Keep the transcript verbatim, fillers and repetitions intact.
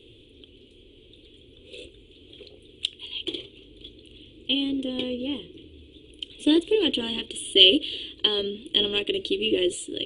And, uh, yeah. So that's pretty much all I have to say, um, and I'm not going to keep you guys, like,